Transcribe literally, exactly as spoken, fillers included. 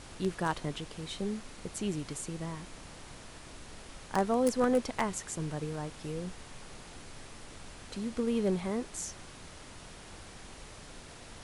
You've got an education. It's easy to see that. I've always wanted to ask somebody like you. Do you believe in hence?